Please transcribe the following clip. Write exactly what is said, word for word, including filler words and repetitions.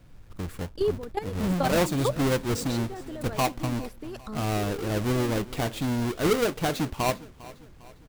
I also just grew up listening to pop punk. Uh, I really like catchy. I really like catchy pop